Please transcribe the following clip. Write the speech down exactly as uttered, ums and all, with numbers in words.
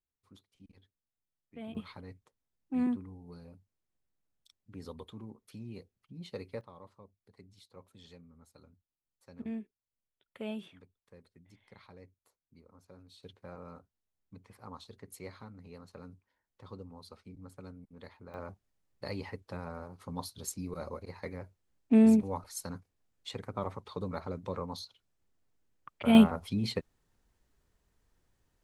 فلوس كتير، بيدوا له فاهم. رحلات، بيدوا امم. له، بيظبطوا له في في شركات اعرفها بتدي اشتراك في الجيم مثلا سنوي. امم. اوكي. بت بتديك رحلات، بيبقى مثلا الشركة متفقة مع شركة سياحة ان هي مثلا تاخد الموظفين مثلا رحلة لأي حتة في مصر، سيوة أو أي حاجة، امم. أسبوع في السنة. شركات أعرفها بتاخدهم رحلات بره مصر. اوكي. ففي